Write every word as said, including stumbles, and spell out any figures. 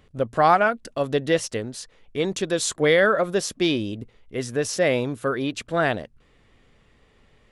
The product of the distance into the square of the speed is the same for each planet.